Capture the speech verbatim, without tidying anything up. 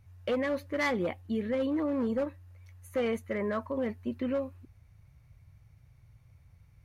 En Australia y Reino Unido se estrenó con el título